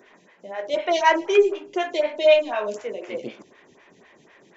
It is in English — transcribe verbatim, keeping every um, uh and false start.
Yeah, teh peng auntie, ke teh peng, I will say like that.